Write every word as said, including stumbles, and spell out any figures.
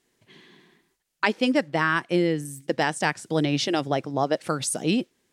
I think that that is the best explanation of like love at first sight.